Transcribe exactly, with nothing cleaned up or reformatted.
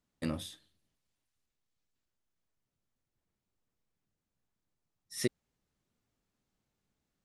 menos. Sí,